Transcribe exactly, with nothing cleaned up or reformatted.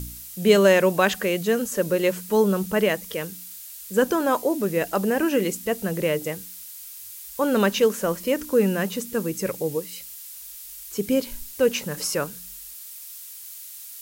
Белая рубашка и джинсы были в полном порядке. Зато на обуви обнаружились пятна грязи. Он намочил салфетку и начисто вытер обувь. Теперь точно все.